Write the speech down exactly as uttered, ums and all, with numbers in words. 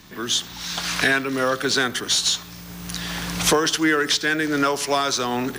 and America's interests. First, we are extending the no-fly zone